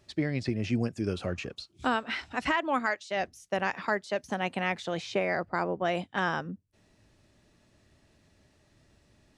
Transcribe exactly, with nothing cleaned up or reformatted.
experiencing as you went through those hardships? Um, I've had more hardships than I, hardships than I can actually share, probably. Um,